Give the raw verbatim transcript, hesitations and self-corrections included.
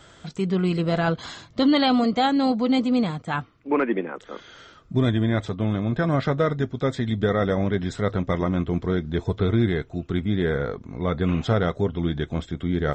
Partidului Liberal. Domnule Munteanu, bună dimineața! Bună dimineața! Bună dimineața, domnule Munteanu. Așadar, deputații liberali au înregistrat în Parlament un proiect de hotărâre cu privire la denunțarea acordului de constituire a